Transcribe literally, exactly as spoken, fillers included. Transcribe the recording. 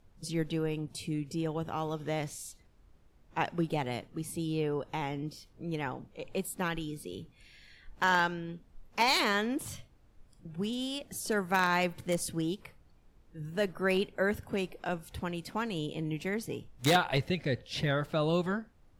you're doing to deal with all of this. Uh, we get it. We see you, and you know it, it's not easy. Um, and we survived this week the great earthquake of twenty twenty in New Jersey. Yeah, I think a chair fell over.